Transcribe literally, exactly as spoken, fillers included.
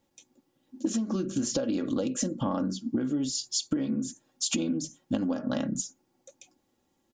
This includes the study of lakes and ponds, rivers, springs, streams, and wetlands.